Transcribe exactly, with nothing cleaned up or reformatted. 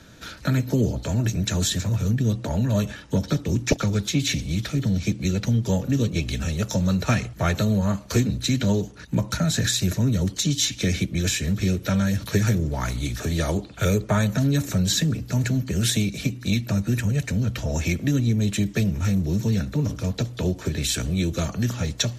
但係共和黨領袖是否響呢個黨內獲得到足夠嘅支持以推動協議嘅通過，呢個仍然係一個問題。拜登話佢唔知道麥卡錫是否有支持嘅協議嘅選票，但係佢係懷疑佢有。喺拜登一份聲明當中表示，協議代表咗一種嘅妥協，呢個意味住並唔係每個人都能夠得到佢哋想要㗎，呢個係執